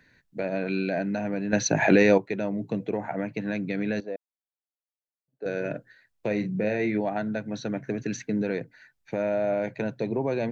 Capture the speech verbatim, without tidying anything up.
بل لأنها مدينة ساحلية وكده، وممكن تروح أماكن هناك جميلة زي آه، قايتباي، وعندك مثلا مكتبة الإسكندرية. فكانت تجربة جميلة.